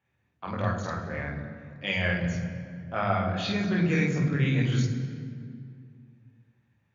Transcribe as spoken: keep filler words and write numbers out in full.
I'm a Dark Star fan, and, um, she has been getting some pretty interest